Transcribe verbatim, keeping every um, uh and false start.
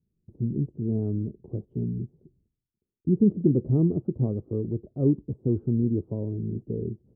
some Instagram questions. Do you think you can become a photographer without a social media following these days?